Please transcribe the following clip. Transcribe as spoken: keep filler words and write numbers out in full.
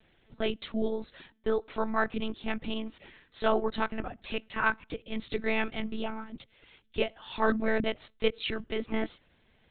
tools built for marketing campaigns. So we're talking about TikTok to Instagram and beyond. Get hardware that fits your business.